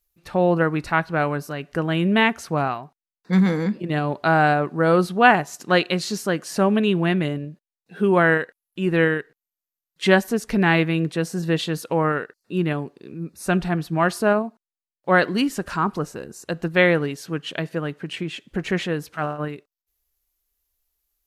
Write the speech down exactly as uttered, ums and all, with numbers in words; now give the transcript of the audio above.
told or we talked about was like Ghislaine Maxwell, mm-hmm. you know, uh, Rose West. Like, it's just like so many women who are either just as conniving, just as vicious, or, you know, sometimes more so, or at least accomplices at the very least, which I feel like Patricia, Patricia is probably